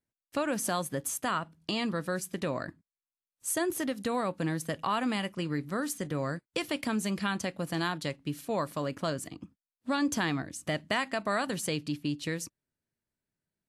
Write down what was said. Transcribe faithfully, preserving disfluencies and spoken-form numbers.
Photocells that stop and reverse the door. Sensitive door openers that automatically reverse the door if it comes in contact with an object before fully closing. Run timers that back up our other safety features